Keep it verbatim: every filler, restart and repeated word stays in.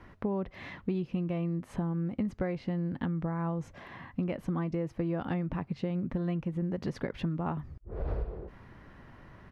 board where you can gain some inspiration and browse and get some ideas for your own packaging. The link is in the description bar.